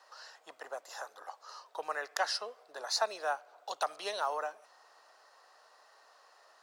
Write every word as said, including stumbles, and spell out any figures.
y privatizándolo, como en el caso de la sanidad o también ahora